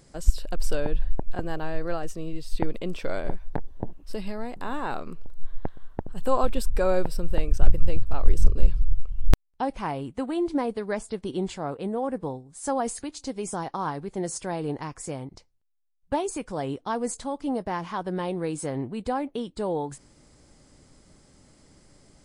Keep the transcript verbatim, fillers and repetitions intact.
Last episode, and then I realised I needed to do an intro, so here I am. I thought I'd just go over some things that I've been thinking about recently. Okay, the wind made the rest of the intro inaudible, so I switched to this I I with an Australian accent. Basically, I was talking about how the main reason we don't eat dogs